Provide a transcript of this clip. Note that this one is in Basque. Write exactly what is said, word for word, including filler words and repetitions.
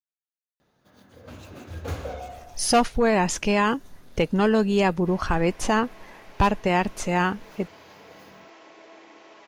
Software askea, teknologia burujabetza, parte hartzea